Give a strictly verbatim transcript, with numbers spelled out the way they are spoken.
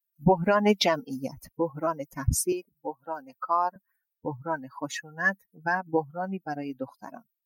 بحران جمعیت، بحران تحصیل، بحران کار، بحران خشونت و بحرانی برای دختران.